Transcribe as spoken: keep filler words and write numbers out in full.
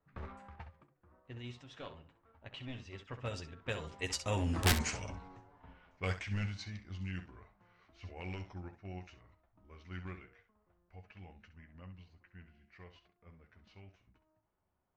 In the east of Scotland, a community is proposing to build its own wind farm. That community is Newborough, so our local reporter, Leslie Riddick, popped along to meet members of the Community Trust and their consultant,